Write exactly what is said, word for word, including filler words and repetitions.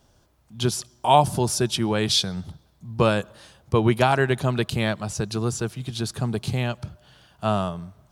just awful situation. But but we got her to come to camp. I said, Jalissa, if you could just come to camp. Um,